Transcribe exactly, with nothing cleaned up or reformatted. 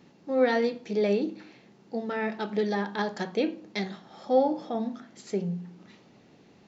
Murali Pillai, Umar Abdullah Al Khatib, and Ho Hong Sing.